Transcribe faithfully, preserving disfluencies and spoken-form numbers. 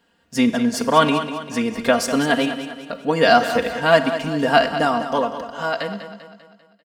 زي الأمن سيبراني، زي الذكاء الاصطناعي وإلى آخره. هذه كلها لها طلب هائل